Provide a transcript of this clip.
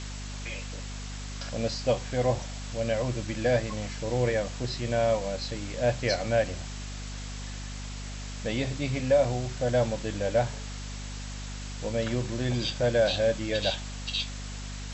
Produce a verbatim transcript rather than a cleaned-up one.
ونستغفره ونعوذ بالله من شرور أنفسنا وسيئات أعمالنا. من يهده الله فلا مضل له ومن يضلل فلا هادي له.